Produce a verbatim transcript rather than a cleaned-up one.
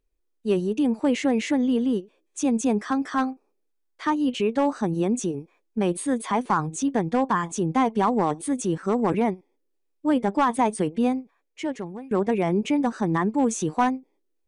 也一定会顺顺利利、健健康康。他一直都很严谨，每次采访基本都把仅代表我自己和我认为的挂在嘴边，这种温柔的人真的很难不喜欢。